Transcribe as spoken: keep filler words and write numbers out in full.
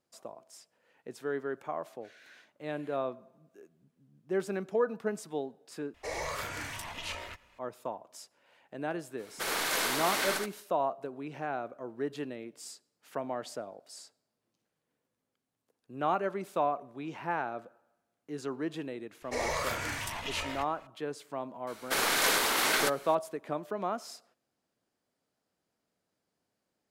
thoughts. It's very, very powerful. And uh, there's an important principle to our thoughts, and that is this. Not every thought that we have originates from ourselves. Not every thought we have is originated from ourselves. It's not just from our brain. There are thoughts that come from us,